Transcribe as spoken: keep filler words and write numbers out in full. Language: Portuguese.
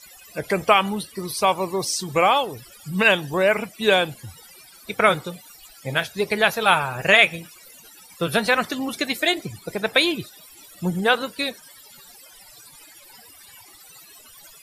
a cantar a música do Salvador Sobral. Mano, é arrepiante. E pronto. E nós podia calhar, sei lá, reggae. Todos os anos era um estilo de música diferente para cada país. Muito melhor do que